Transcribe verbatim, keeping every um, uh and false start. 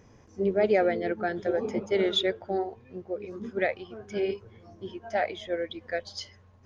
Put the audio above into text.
Ni bariya banyarwanda bategereje ko ngo imvura ihite ihita ijoro rigacya.